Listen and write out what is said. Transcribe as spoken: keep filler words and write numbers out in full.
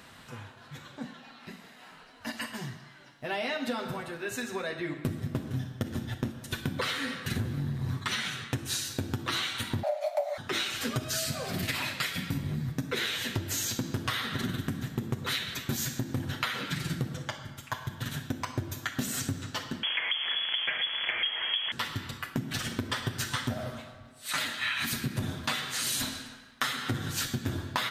And I am John Pointer. This is what I do.